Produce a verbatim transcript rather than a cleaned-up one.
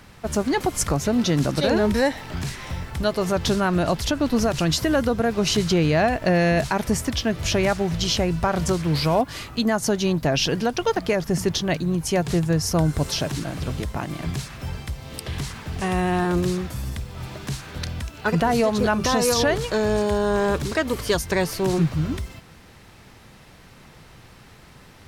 Pracownia pod skosem, dzień dobry. Dzień dobry. No to zaczynamy. Od czego tu zacząć? Tyle dobrego się dzieje, e, artystycznych przejawów dzisiaj bardzo dużo i na co dzień też. Dlaczego takie artystyczne inicjatywy są potrzebne, drogie panie? Um, dają nam dają, przestrzeń? E, redukcja stresu. Mhm.